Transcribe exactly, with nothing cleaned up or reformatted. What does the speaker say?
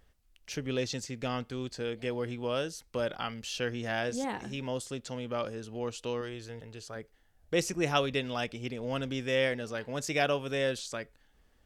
tribulations he'd gone through to get where he was, but I'm sure he has. Yeah. He mostly told me about his war stories and, and just like basically how he didn't like it. He didn't want to be there, and it was like once he got over there, it's just like